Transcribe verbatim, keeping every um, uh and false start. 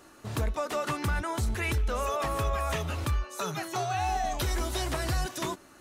Cuerpo todo un manuscrito.